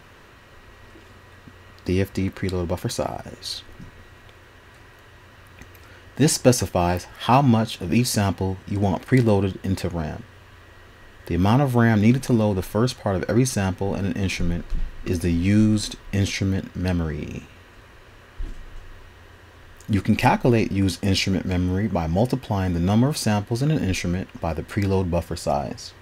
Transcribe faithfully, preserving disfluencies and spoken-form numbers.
D F D preload buffer size. This specifies how much of each sample you want preloaded into RAM. The amount of RAM needed to load the first part of every sample in an instrument is the used instrument memory. You can calculate used instrument memory by multiplying the number of samples in an instrument by the preload buffer size.